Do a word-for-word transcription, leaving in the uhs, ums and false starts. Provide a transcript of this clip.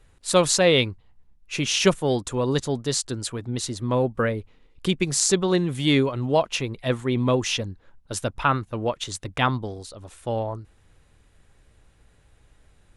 So saying, she shuffled to a little distance with Missus Mowbray, keeping Sybil in view and watching every motion, as the panther watches the gambols of a fawn.